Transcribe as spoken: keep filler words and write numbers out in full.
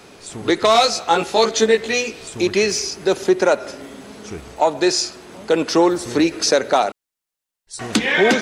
Because unfortunately, it is the fitrat of this control freak sarkar.